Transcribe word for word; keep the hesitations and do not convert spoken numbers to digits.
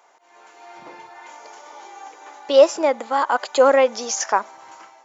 песня два актера диско